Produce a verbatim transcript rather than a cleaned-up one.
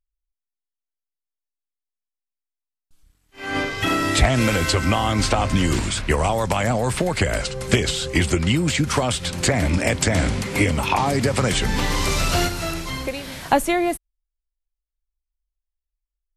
Ten minutes of non-stop news. Your hour-by-hour forecast. This is the news you trust ten at ten in high definition. A serious